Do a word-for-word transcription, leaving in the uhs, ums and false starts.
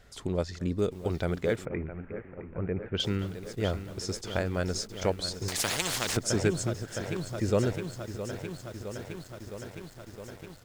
tun, was ich liebe und damit Geld verdienen. Und inzwischen, ja, ist es Teil meines Jobs, in der Hängematte zu sitzen, die Sonne, die Sonne, die Sonne, die Sonne, die Sonne, die Sonne, die Sonne.